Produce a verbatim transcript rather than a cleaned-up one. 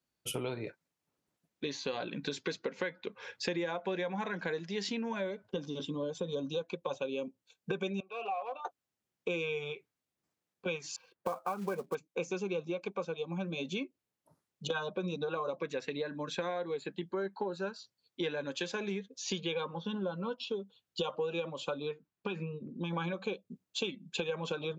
un solo día. Listo, dale. Entonces, pues perfecto. Sería, podríamos arrancar el diecinueve, que el diecinueve sería el día que pasaría, dependiendo de la hora, eh, pues, pa, ah, bueno, pues este sería el día que pasaríamos en Medellín. Ya dependiendo de la hora, pues ya sería almorzar o ese tipo de cosas. Y en la noche salir. Si llegamos en la noche, ya podríamos salir, pues me imagino que sí, seríamos salir